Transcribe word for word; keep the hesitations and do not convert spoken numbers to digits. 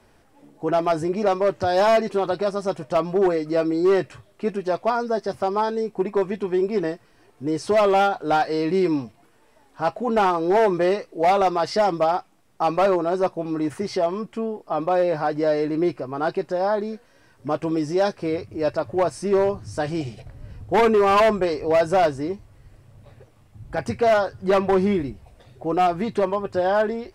kuna mazingira ambayo tayari tunatakiwa sasa tutambue jamii yetu. Kitu cha kwanza cha thamani kuliko vitu vingine ni swala la elimu. Hakuna ng'ombe wala mashamba ambayo unaweza kumrithisha mtu ambaye hajaelimika. Maana yake tayari matumizi yake yatakuwa sio sahihi. Kwa hiyo ni waombe wazazi katika jambo hili, kuna vitu ambavyo tayari